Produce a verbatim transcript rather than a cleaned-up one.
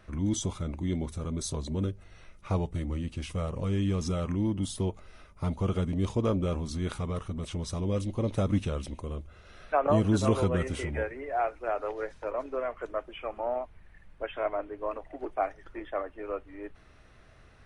یازرلو سخنگوی محترم سازمان هواپیمایی کشور. آقای یازرلو دوست و همکار قدیمی خودم در حوزه خبر خدمت شما سلام عرض می‌کنم، تبریک عرض می‌کنم. این روز رو خدمت شما. عرض ادب و احترام دارم خدمت شما و شنوندگان خوب و فرهیخته شبکه رادیویی